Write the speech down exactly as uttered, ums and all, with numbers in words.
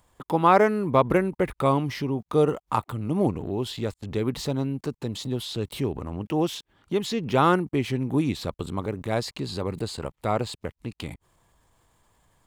کُمارن ببرن پٮ۪ٹھ کٲم شروٗع کٔر اکھ نموٗنہٕ اوس یتھ ڈیوڈسنن تہٕ تٔمۍ سٕنٛدٮ۪و سٲتھیو بنوومُت اوس، ییٚمہِ سۭتۍ جان پیشن گوئی سپٕز مگر گیس کِس زبردست رفتارس پٮ۪ٹھ نہٕ کینٛہہ۔